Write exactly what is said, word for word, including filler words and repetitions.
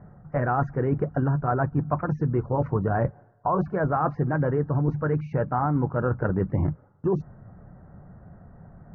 eras करे कि अल्लाह ताला की पकड़ से बेखौफ हो जाए और उसके अजाब से न डरे, तो हम उस पर एक शैतान मुकर्रर कर देते हैं जो